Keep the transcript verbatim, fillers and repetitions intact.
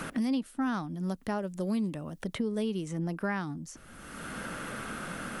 And then he frowned and looked out of the window at the two ladies in the grounds.